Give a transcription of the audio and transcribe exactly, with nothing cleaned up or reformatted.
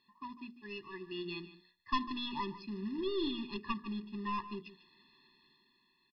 cruelty-free or vegan company, and to me, a company cannot be